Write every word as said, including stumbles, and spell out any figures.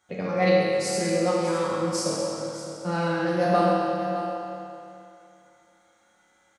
Perché magari mi costruito la mia, non so, ehm, la mia ban